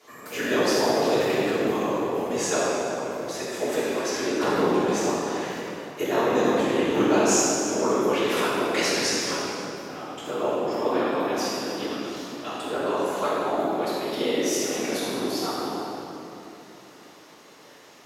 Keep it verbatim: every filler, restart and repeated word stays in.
Julien, on s'est rencontrés il y a quelques mois au, au Messa. On, on fait presque les un an du Messa. Et là, on est dans une boule basse pour le projet Fragment. Qu'est-ce que c'est Fragment? Tout d'abord, bonjour et encore merci de venir. Alors, tout d'abord, Fragment, pour expliquer, c'est l'application de